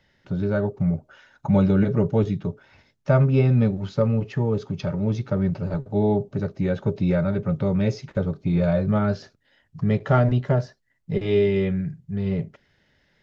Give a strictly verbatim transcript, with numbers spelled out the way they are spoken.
Entonces hago como, como el doble propósito. También me gusta mucho escuchar música mientras hago pues, actividades cotidianas, de pronto domésticas o actividades más mecánicas. Eh, me,